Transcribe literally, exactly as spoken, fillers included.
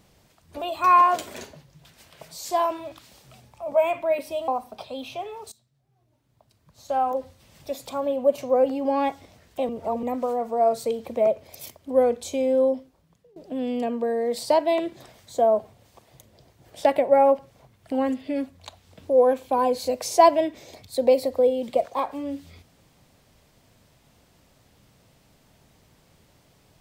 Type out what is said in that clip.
we have some ramp racing qualifications. So just tell me which row you want and a number of rows. So you could pick row two, number seven. So second row, one, four, five, six, seven. So basically you'd get that one.